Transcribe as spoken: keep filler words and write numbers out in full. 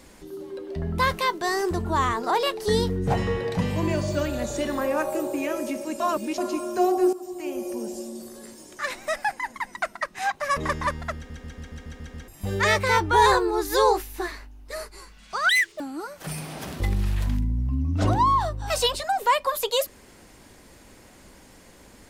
Tá acabando, Koala. Olha aqui. O meu sonho é ser o maior campeão de futebol de todos os tempos. Acabamos, ufa! Oh, a gente não vai conseguir...